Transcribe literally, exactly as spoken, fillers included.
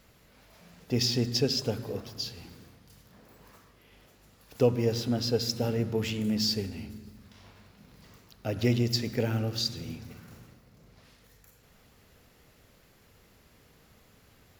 Ty jsi cesta k Otci. V tobě jsme se stali božími syny a dědici království.